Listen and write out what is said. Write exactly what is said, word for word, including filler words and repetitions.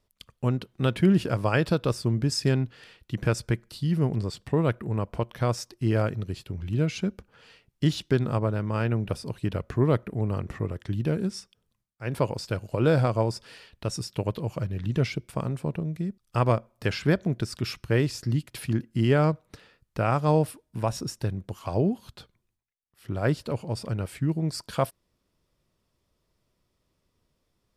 Und natürlich erweitert das so ein bisschen die Perspektive unseres Product Owner Podcast eher in Richtung Leadership. Ich bin aber der Meinung, dass auch jeder Product Owner ein Product Leader ist. Einfach aus der Rolle heraus, dass es dort auch eine Leadership-Verantwortung gibt. Aber der Schwerpunkt des Gesprächs liegt viel eher darauf, was es denn braucht, vielleicht auch aus einer Führungskraft,